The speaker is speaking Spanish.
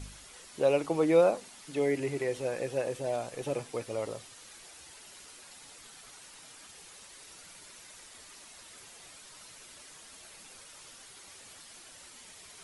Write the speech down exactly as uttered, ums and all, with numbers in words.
De hablar como Yoda, yo elegiría esa, esa, esa, esa respuesta, la verdad.